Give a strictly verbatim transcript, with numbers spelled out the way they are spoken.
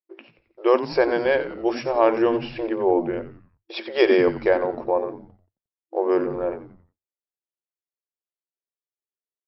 dört seneni boşuna harcıyormuşsun gibi oluyor. Hiçbir gereği yok yani okumanın o bölümlerin.